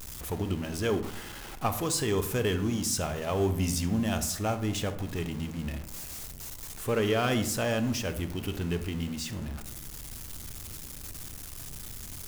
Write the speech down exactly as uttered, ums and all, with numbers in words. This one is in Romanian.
făcut Dumnezeu a fost să-i ofere lui Isaia o viziune a slavei și a puterii divine. Fără ea, Isaia nu și-ar fi putut îndeplini misiunea.